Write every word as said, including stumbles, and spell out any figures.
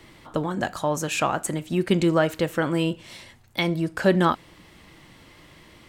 the one that calls the shots. And if you can do life differently and you could not